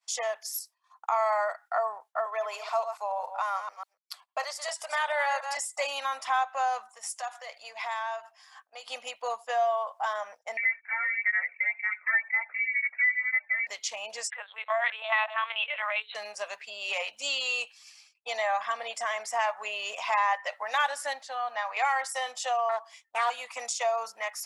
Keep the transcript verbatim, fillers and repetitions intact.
relationships are are, are really helpful. Um, but it's just a matter of just staying on top of the stuff that you have, making people feel um, in the changes, because we've already had how many iterations of a P E A D, you know, how many times have we had that we're not essential, now we are essential, now you can show next